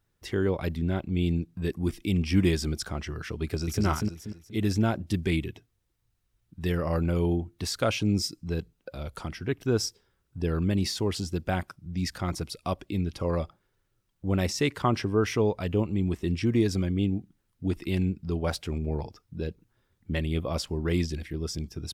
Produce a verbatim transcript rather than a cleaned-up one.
material, I do not mean that within Judaism it's controversial, because it's because not. It's, it's, it's, it is not debated. There are no discussions that uh, contradict this. There are many sources that back these concepts up in the Torah. When I say controversial, I don't mean within Judaism, I mean within the Western world that many of us were raised in. If you're listening to this